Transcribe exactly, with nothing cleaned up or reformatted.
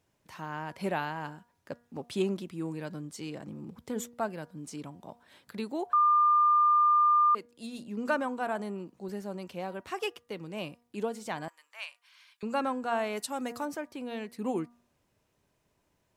다 대라. 그러니까 뭐 비행기 비용이라든지 아니면 뭐 호텔 숙박이라든지 이런 거. 그리고 이 윤가명가라는 곳에서는 계약을 파기했기 때문에 이루어지지 않았는데 윤가명가에 처음에 컨설팅을 들어올